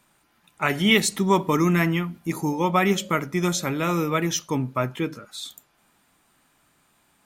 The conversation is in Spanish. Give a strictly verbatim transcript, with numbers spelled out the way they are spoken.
Allí estuvo por un año y jugó varios partidos al lado de varios compatriotas.